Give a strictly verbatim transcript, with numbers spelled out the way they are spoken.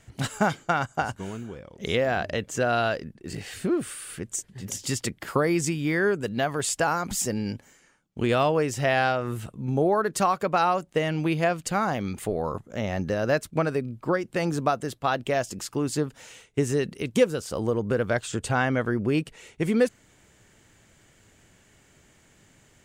It's going well. Yeah, it's uh, it's it's just a crazy year that never stops, and we always have more to talk about than we have time for. And uh, that's one of the great things about this podcast exclusive is it, it gives us a little bit of extra time every week. If you missed